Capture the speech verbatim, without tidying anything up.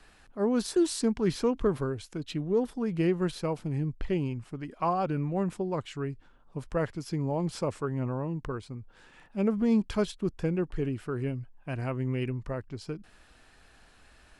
Or was Sue simply so perverse that she willfully gave herself and him pain for the odd and mournful luxury of practicing long-suffering on her own person, and of being touched with tender pity for him at having made him practice it?